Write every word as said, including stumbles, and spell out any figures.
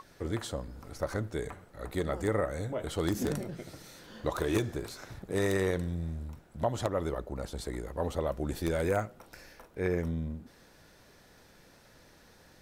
Los Dixon, esta gente, aquí en la Tierra, ¿eh? Bueno. Eso dicen los creyentes. Eh, vamos a hablar de vacunas enseguida, vamos a la publicidad ya. Eh,